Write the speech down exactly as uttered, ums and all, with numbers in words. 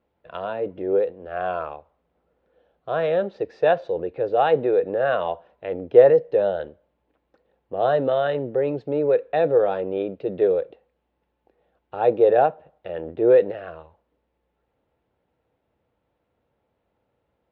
I do it now. I am successful because I do it now and get it done. My mind brings me whatever I need to do it. I get up and do it now.